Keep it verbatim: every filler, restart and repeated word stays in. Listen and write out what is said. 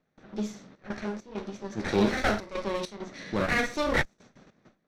this accounting and business, okay. Part of the decorations. Right. I've seen